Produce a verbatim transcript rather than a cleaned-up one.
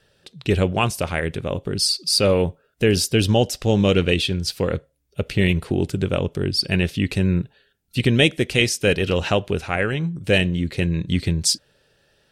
GitHub wants to hire developers. So there's there's multiple motivations for a, appearing cool to developers. And if you can if you can make the case that it'll help with hiring, then you can you can